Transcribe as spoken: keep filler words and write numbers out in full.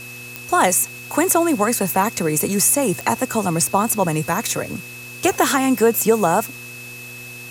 Plus, Quince only works with factories that use safe, ethical, and responsible manufacturing. Get the high-end goods you'll love